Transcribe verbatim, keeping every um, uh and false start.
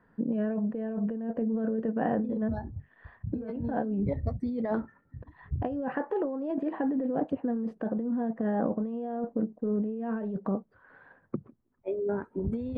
يا رب يا رب انها تكبر وتبقى قدنا. ايوه، ظريفة يعني قوي. خطيرة. ايوه، حتى الاغنية دي لحد دلوقتي احنا بنستخدمها كاغنية فولكلورية عريقة. ايوه دي